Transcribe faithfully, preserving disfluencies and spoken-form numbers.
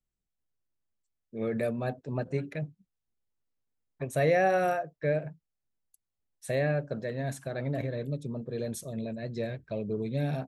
Udah matematika. Kan saya ke saya kerjanya sekarang ini akhir-akhir ini cuma freelance online aja. Kalau dulunya